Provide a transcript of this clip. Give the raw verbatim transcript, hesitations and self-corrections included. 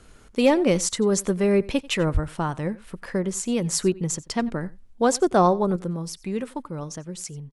The youngest, who was the very picture of her father for courtesy and sweetness of temper, was withal one of the most beautiful girls ever seen.